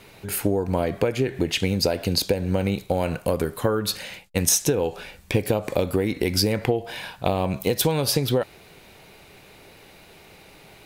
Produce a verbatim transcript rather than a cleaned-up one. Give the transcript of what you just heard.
for my budget, which means I can spend money on other cards and still pick up a great example. Um, it's one of those things where